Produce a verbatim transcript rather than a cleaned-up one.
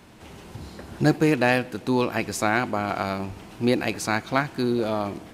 nơi pe đạiตัวไอกษาบ่าเมียนไอกษาคลาคือ